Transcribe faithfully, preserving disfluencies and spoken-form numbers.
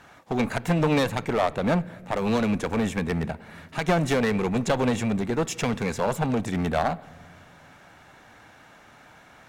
혹은 같은 동네에서 학교를 나왔다면 바로 응원의 문자 보내주시면 됩니다. 학연 지원의 힘으로 문자 보내주신 분들께도 추첨을 통해서 선물 드립니다.